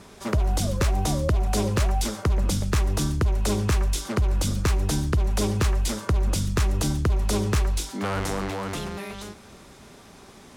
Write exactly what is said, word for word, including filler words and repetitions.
nine one one